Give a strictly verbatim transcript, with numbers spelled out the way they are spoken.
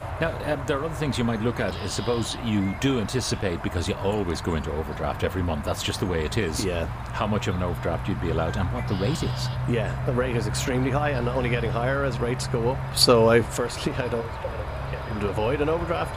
Now, uh, there are other things you might look at. I suppose you do anticipate, because you always go into overdraft every month. That's just the way it is. Yeah. How much of an overdraft you'd be allowed and what the rate is. Yeah, the rate is extremely high and only getting higher as rates go up. So I firstly, I don't get people to avoid an overdraft.